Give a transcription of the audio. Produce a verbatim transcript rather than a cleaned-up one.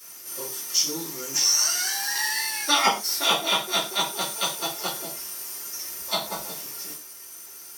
of children.